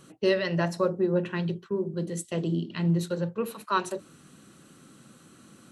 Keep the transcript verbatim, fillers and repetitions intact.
And that's what we were trying to prove with the study. And this was a proof of concept